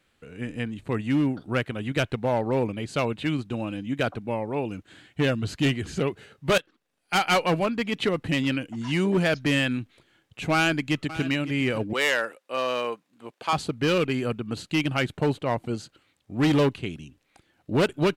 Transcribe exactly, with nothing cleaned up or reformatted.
and for you reckon you got the ball rolling. They saw what you was doing, and you got the ball rolling here in Muskegon. So, but I, I wanted to get your opinion. You have been trying to get the community aware of the possibility of the Muskegon Heights Post Office relocating. What what